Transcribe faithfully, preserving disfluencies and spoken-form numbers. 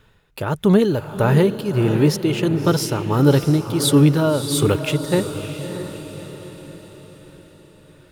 क्या तुम्हें लगता है कि रेलवे स्टेशन पर सामान रखने की सुविधा सुरक्षित है?